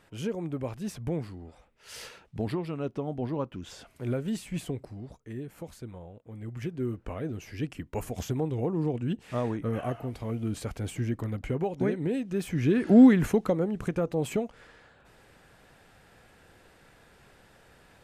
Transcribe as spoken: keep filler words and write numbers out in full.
Jérôme Debardis, bonjour. Bonjour Jonathan, bonjour à tous. La vie suit son cours et forcément, on est obligé de parler d'un sujet qui n'est pas forcément drôle aujourd'hui, ah oui. euh, à contrario de certains sujets qu'on a pu aborder, oui. mais des sujets où il faut quand même y prêter attention.